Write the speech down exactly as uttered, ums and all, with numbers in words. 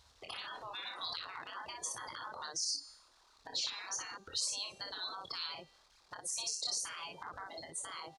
The cannibal hurled Harpagos and elbows. But Shahrazad perceived the dawn of day, but ceased to say or permitted say.